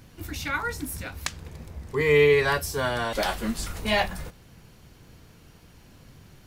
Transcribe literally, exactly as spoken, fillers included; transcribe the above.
For showers and stuff. We, that's uh, bathrooms. Yeah.